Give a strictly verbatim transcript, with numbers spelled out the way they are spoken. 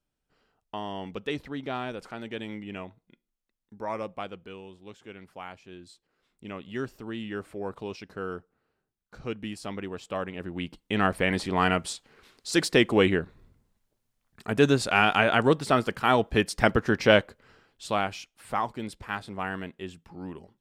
Um, but day three guy that's kind of getting, you know, brought up by the Bills, looks good in flashes. You know, year three, year four, Khalil Shakir could be somebody we're starting every week in our fantasy lineups. Sixth takeaway here. I did this. I, I wrote this down as the Kyle Pitts temperature check slash Falcons pass environment is brutal.